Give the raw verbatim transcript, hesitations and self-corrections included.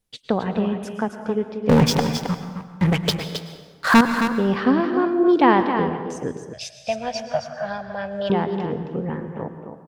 きっとあれ使ってるって言ってました。なんだっけ。は、えー、ハーマンミラーっていうやつ。知ってますか？ハーマンミラーっていうブランド。